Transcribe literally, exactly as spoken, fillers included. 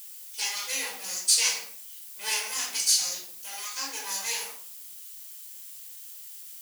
Piro abiro dwe acel dwe me abicel higa ka gin aryo